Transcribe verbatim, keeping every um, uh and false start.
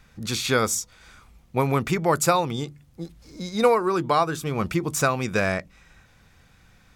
Just, just when when people are telling me, you know what really bothers me? When people tell me that